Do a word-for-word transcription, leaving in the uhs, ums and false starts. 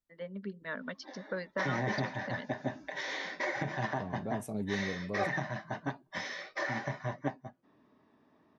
Nedenini bilmiyorum açıkçası. O yüzden onu seçmek istemedim. Tamam, ben sana güveniyorum Barış.